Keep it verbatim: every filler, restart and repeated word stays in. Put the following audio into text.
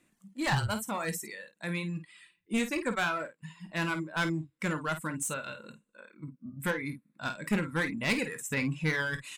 Yeah, that's how I see it. I mean, you think about, and I'm I'm going to reference a, a very uh, kind of very negative thing here.